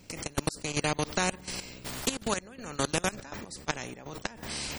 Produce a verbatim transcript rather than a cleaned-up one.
que tenemos que ir a votar. Y bueno, y no nos levantamos para ir a votar.